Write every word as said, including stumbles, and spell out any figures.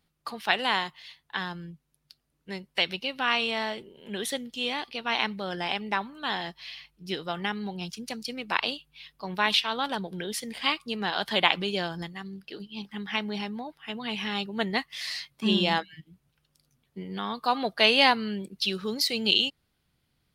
không phải là, ờm, n tại vì cái vai, ơ, nữ sinh kia á, cái vai Amber là em đóng mà dựa vào năm một ngàn chín trăm chín mươi bảy, còn vai Charlotte là một nữ sinh khác nhưng mà ở thời đại bây giờ là năm, kiểu như, năm hai mươi hai mốt, hai mốt hai hai của mình á, thì, Ừm. ờm, nó có một cái, ưm, chiều hướng suy nghĩ